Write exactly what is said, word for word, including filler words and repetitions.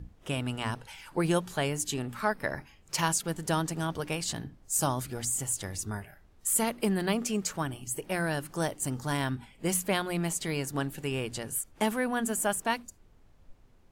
gaming app where you'll play as June Parker, tasked with a daunting obligation: solve your sister's murder. Set in the nineteen twenties, the era of glitz and glam, this family mystery is one for the ages. Everyone's a suspect,